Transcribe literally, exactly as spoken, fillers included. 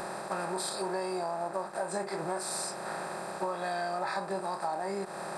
ولا مسؤولية ولا ضغط أذاكر بس ولا ولا حد يضغط عليا.